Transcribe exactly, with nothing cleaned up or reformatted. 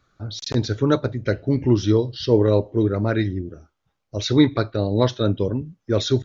Sense fer una petita conclusió sobre el programari lliure, el seu impacte en el nostre entorn i el seu futur.